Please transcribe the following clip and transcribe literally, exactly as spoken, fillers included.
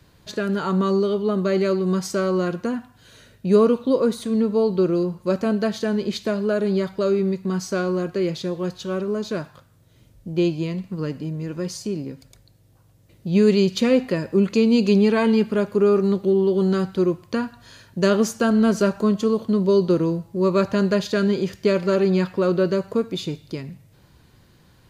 Amallığı bilen baylalı masallarda yoruqlu ösünü bolduru, vatandaşlarının iştahların yaklav ümük masallarda yaşavğa çıkarılacak, degen Vladimir Vasilyev. Yuriy Çayka ülkeni generalniy prokurorunun kulluğuna turup da Dağıstanna zakonçuluknu bolduru ve vatandaşlarının ihtiyarların yaklavda da köp iş etken.